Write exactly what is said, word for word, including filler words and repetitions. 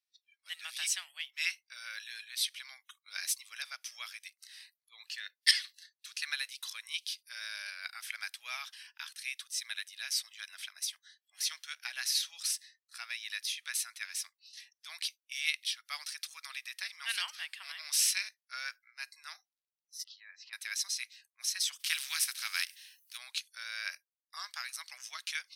L'alimentation, oui. Mais euh, le, le supplément à ce niveau-là va pouvoir aider. Donc, euh, toutes les maladies chroniques, euh, inflammatoires, arthrées, toutes ces maladies-là sont dues à de l'inflammation. Donc, mmh. si on peut à la source travailler là-dessus, bah, c'est intéressant. Donc, et je ne veux pas rentrer trop dans les détails, mais en non, fait, non, mais quand même. on, on sait euh, maintenant, ce qui, ce qui est intéressant, c'est on sait sur quelle voie ça travaille. Donc, euh, un, par exemple, on voit que